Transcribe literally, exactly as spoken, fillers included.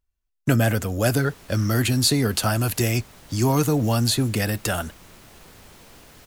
No matter the weather, emergency, or time of day, you're the ones who get it done.